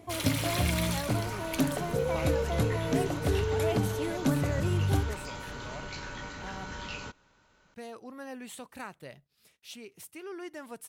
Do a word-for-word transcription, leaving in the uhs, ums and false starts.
pe urmele lui Socrate. Și stilul lui de învățare